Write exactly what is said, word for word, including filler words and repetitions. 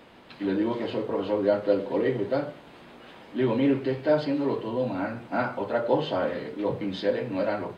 Y le digo que soy profesor de arte del colegio y tal. Le digo, mire, usted está haciéndolo todo mal. Ah, otra cosa, eh, los pinceles no eran los